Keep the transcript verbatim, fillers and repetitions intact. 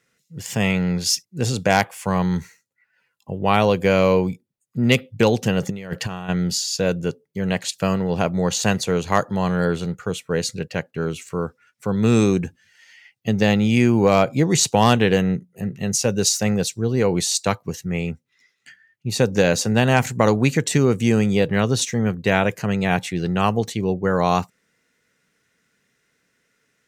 things. This is back from a while ago. Nick Bilton at the New York Times said that your next phone will have more sensors, heart monitors, and perspiration detectors for, for mood. And then you uh, you responded and, and and said this thing that's really always stuck with me. You said this, and then after about a week or two of viewing yet another stream of data coming at you, the novelty will wear off.